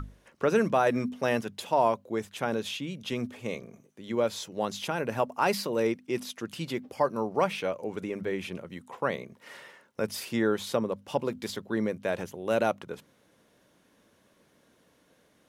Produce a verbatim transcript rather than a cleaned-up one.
President Biden plans a talk with China's Xi Jinping. The U S wants China to help isolate its strategic partner Russia over the invasion of Ukraine. Let's hear some of the public disagreement that has led up to this.